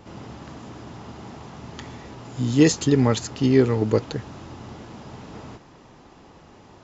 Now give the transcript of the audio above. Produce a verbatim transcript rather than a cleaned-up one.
есть ли морские роботы